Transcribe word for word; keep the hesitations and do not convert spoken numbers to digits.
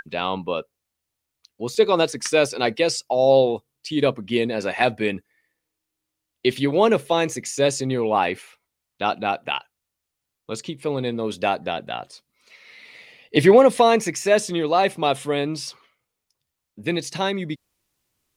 down, but we'll stick on that success. And I guess I'll tee it up again as I have been. If you want to find success in your life, dot, dot, dot. Let's keep filling in those dot, dot, dots. If you want to find success in your life, my friends, then it's time you be